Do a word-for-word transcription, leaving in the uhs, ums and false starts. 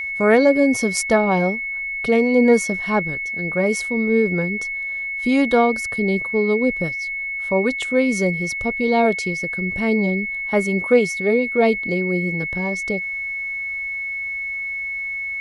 For elegance of style, cleanliness of habit, and graceful movement, few dogs can equal the Whippet, for which reason his popularity as a companion has increased very greatly within the past decade.